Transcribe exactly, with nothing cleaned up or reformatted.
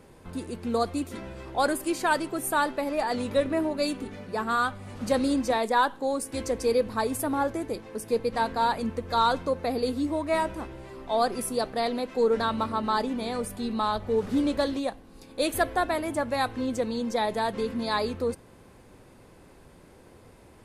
की इकलौती थी और उसकी शादी कुछ साल पहले अलीगढ़ में हो गई थी। यहाँ जमीन जायदाद को उसके चचेरे भाई संभालते थे। उसके पिता का इंतकाल तो पहले ही हो गया था और इसी अप्रैल में कोरोना महामारी ने उसकी मां को भी निगल लिया। एक सप्ताह पहले जब वह अपनी जमीन जायदाद देखने आई तो